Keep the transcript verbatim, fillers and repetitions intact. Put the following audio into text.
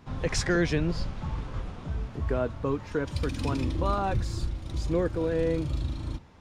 excursions. We've got boat trips for twenty bucks, snorkeling,